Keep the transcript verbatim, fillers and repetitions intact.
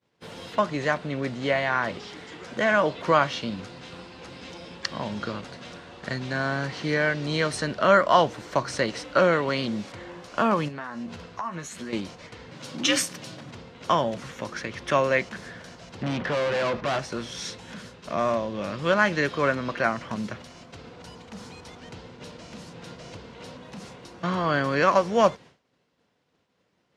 What the fuck is happening with the A I? They're all crashing. Oh god. And uh, here Neos and Er. Oh, for fuck's sakes, Erwin. Erwin, man. Honestly, just. Oh, for fuck's sake, Tolik, Nico, Leo Passos. Oh god, we like the record in the McLaren Honda. Oh, and we all what?